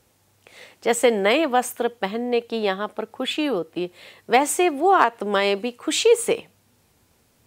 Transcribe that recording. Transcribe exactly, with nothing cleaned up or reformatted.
जैसे नए वस्त्र पहनने की यहाँ पर खुशी होती है, वैसे वो आत्माएं भी खुशी से